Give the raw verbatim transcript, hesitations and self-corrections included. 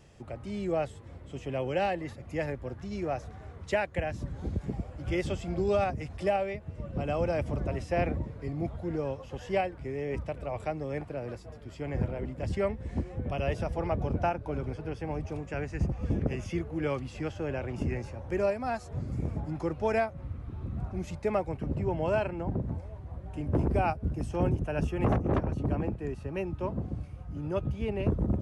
Educativas, sociolaborales, actividades deportivas, chacras, y que eso sin duda es clave a la hora de fortalecer el músculo social que debe estar trabajando dentro de las instituciones de rehabilitación, para de esa forma cortar con lo que nosotros hemos dicho muchas veces, el círculo vicioso de la reincidencia. Pero además incorpora un sistema constructivo moderno que implica que son instalaciones hechas básicamente de cemento y no tiene